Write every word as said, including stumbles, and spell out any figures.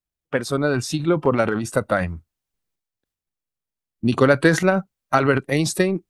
Persona del siglo por la revista Time. Nikola Tesla, Albert Einstein